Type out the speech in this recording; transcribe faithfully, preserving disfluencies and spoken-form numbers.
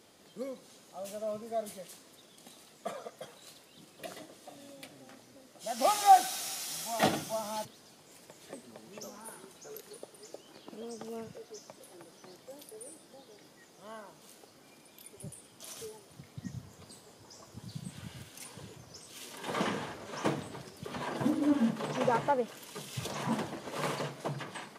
ଆଉ ସେଟା ଅଧିକାର କେ ନା ଧୋଗ ବାହା हां जाता बे